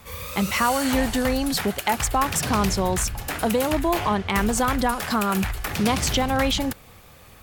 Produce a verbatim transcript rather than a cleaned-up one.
Empower your dreams with Xbox consoles. Available on Amazon dot com. Next generation